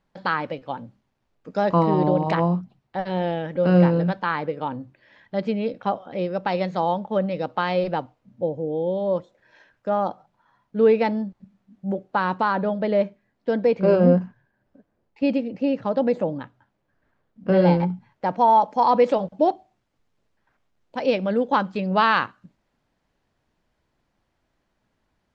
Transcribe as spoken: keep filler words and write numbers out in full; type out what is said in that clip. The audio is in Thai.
ตายไปก่อนก็อ๋อคือโดนกัดเออโดเออนกัดแล้วก็ตายไปก่อนแล้วทีนี้เขาเออก็ไปกันสองคนเนี่ยก็ไปแบบโอ้โหก็ลุยกันบุกป่าฝ่าดงไปเลยจนไปเอถึงอที่ที่ที่เขาต้องไปส่งอ่ะเอนั่นแหละอแต่พอพอเอาไปส่งปุ๊บพระเอกมารู้ความจริงว่า